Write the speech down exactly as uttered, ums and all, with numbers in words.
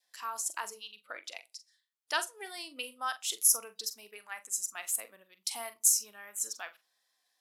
cast as a uni project. Doesn't really mean much. It's sort of just me being like, this is my statement of intent, you know, this is my